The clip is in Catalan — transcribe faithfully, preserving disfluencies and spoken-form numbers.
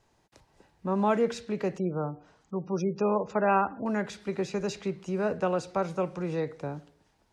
Memòria explicativa. L'opositor farà una explicació descriptiva de les parts del projecte.